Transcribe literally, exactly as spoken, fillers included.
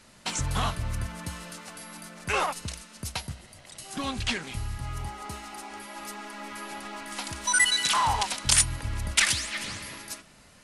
Don't kill me.